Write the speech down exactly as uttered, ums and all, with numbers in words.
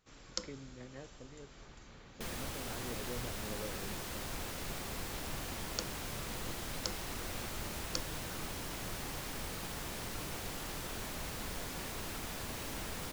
ممكن يعني هتخليها مثلا عندي اجازة عن الوضع.